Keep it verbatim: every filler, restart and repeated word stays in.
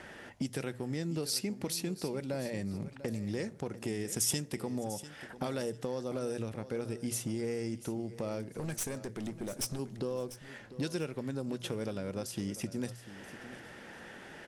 Y te recomiendo cien por ciento verla en, en inglés porque se siente como habla de todo, habla de los raperos de E C A, Tupac, una excelente película, Snoop Dogg. Yo te la recomiendo mucho verla, la verdad, si, si tienes